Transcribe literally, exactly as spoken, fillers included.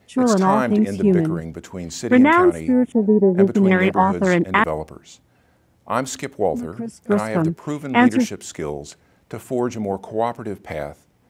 It's time to end the bickering between city and county and between neighborhoods and developers. I'm Skip Walther, and I have the proven leadership skills to forge a more cooperative path